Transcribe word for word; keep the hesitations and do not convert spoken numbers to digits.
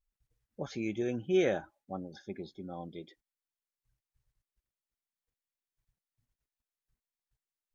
"What are you doing here?" one of the figures demanded.